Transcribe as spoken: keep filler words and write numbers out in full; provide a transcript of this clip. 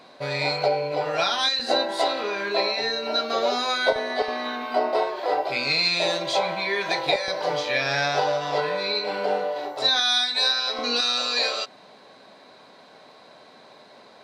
Rise up so early in the morn, can't you hear the captain shouting, time to blow your